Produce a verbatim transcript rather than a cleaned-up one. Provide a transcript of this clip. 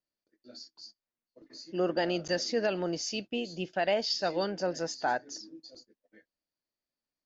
L'organització del municipi difereix segons els estats.